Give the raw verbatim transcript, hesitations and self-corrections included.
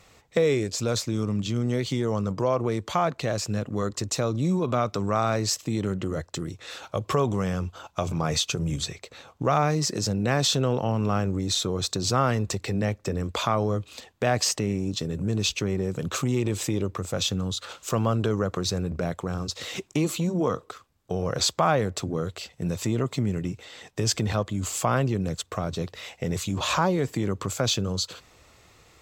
Hey, it's Leslie Odom Junior here on the Broadway Podcast Network to tell you about the Rise Theater Directory, a program of Maestro Music. Rise is a national online resource designed to connect and empower backstage and administrative and creative theater professionals from underrepresented backgrounds. If you work or aspire to work in the theater community, this can help you find your next project. And if you hire theater professionals,